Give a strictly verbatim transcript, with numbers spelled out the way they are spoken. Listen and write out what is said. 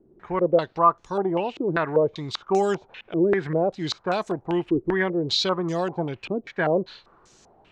Quarterback Brock Purdy also had rushing scores. L A's Matthew Stafford threw for three hundred seven yards and a touchdown.